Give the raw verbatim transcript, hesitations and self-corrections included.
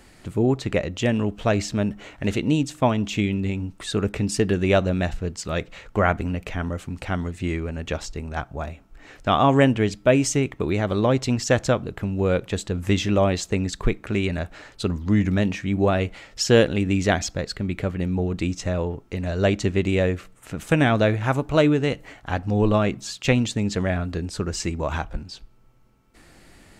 of all to get a general placement, and if it needs fine-tuning, sort of consider the other methods like grabbing the camera from camera view and adjusting that way. Now our render is basic, but we have a lighting setup that can work just to visualize things quickly in a sort of rudimentary way. Certainly these aspects can be covered in more detail in a later video. For, for now though, have a play with it, add more lights, change things around and sort of see what happens.